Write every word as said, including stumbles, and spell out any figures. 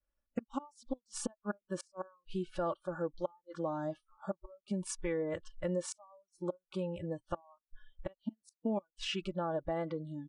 Impossible to separate the sorrow he felt for her blighted life, her broken spirit, and the solace lurking in the thought that henceforth she could not abandon him.